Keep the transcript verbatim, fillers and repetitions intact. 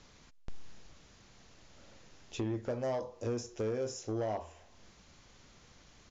телеканал стс лав